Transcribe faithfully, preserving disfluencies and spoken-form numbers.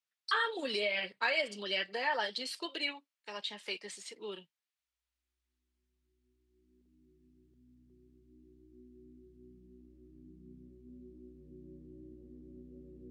A mulher, a ex-mulher dela, descobriu que ela tinha feito esse seguro.